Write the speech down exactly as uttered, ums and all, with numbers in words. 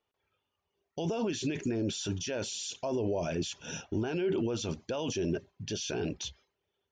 Although his nickname suggests otherwise, Leonard was of Belgian descent.